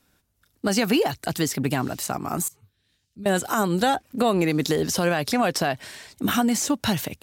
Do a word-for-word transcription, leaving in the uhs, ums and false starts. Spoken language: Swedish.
Men jag vet att vi ska bli gamla tillsammans. Medan andra gånger i mitt liv så har det verkligen varit så här, men han är så perfekt.